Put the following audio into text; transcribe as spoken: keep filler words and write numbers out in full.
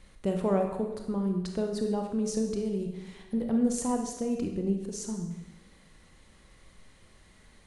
Therefore I call to mind those who loved me so dearly, and am the saddest lady beneath the sun.